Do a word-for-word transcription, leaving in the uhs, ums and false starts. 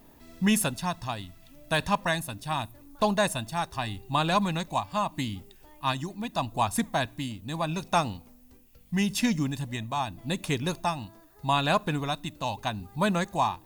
มีสัญชาติไทยแต่ถ้าแปลงสัญชาติต้องได้สัญชาติไทยมาแล้วไม่น้อยกว่าห้าปีอายุไม่ต่ำกว่าสิบแปดปีในวันเลือกตั้งมีชื่ออยู่ในทะเบียนบ้านในเขตเลือกตั้งมาแล้วเป็นเวลาติดต่อกันไม่น้อยกว่า